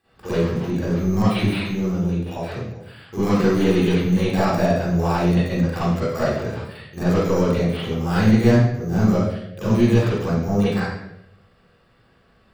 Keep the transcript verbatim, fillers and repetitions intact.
blatantly as much as humanly possible. We want to really just make our bed and lie in it in the comfort crisis. Never go against your mind again. Remember, don't do discipline, only act.